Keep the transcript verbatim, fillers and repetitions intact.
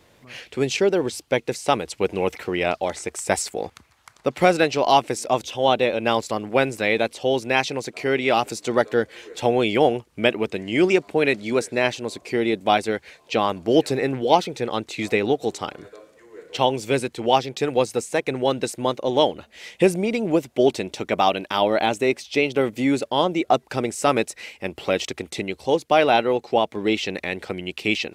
to ensure their respective summits with North Korea are successful. The presidential office of Cheongwade announced on Wednesday that Seoul's National Security Office Director Chung Eui-yong met with the newly appointed U S National Security Advisor John Bolton in Washington on Tuesday local time. Chung's visit to Washington was the second one this month alone. His meeting with Bolton took about an hour as they exchanged their views on the upcoming summits and pledged to continue close bilateral cooperation and communication.